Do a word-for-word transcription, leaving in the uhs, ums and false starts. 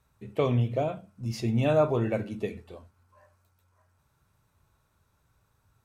Arquitectónica diseñada por el arquitecto.